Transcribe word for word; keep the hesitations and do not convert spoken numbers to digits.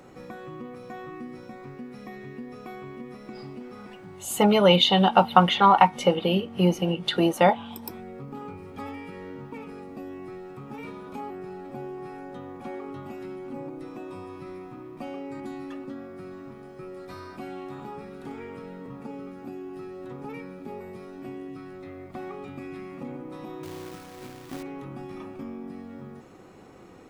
Simulation of functional activity using a tweezer.